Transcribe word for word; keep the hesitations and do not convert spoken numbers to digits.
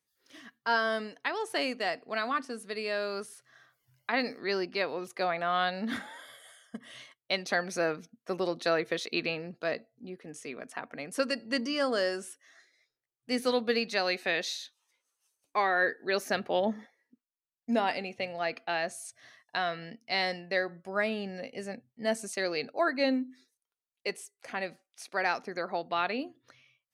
Um, I will say that when I watched those videos, I didn't really get what was going on in terms of the little jellyfish eating, but you can see what's happening. So the, the deal is these little bitty jellyfish are real simple, not anything like us. Um, and their brain isn't necessarily an organ. It's kind of spread out through their whole body.